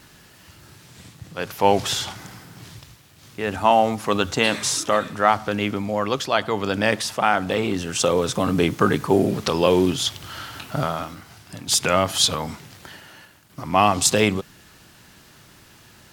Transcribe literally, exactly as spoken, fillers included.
Let folks get home for the temps start dropping even more. It looks like over the next five days or so it's going to be pretty cool with the lows um, and stuff. So my mom stayed with